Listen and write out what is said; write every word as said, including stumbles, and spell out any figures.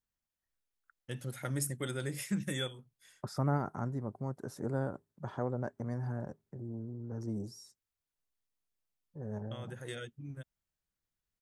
انت بتحمسني كل ده ليه كده؟ يلا. اصل انا عندي مجموعة اسئلة بحاول انقي منها اللذيذ. اه، دي آه حقيقة. عايزين